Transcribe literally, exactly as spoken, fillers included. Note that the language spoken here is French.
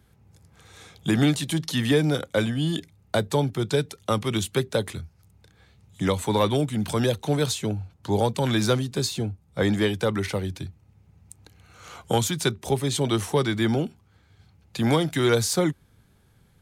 Les multitudes qui viennent à lui attendent peut-être un peu de spectacle. Il leur faudra donc une première conversion pour entendre les invitations à une véritable charité. Ensuite, cette profession de foi des démons témoigne que la seule